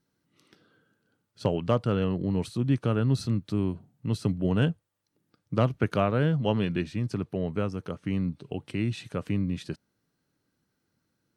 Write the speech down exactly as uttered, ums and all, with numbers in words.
Sau datele unor studii care nu sunt, nu sunt bune, dar pe care oamenii de știință le promovează ca fiind ok și ca fiind niște